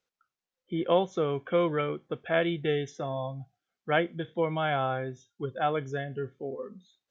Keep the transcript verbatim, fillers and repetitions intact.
He also co-wrote the Patti Day song "Right Before My Eyes" with Alexander Forbes.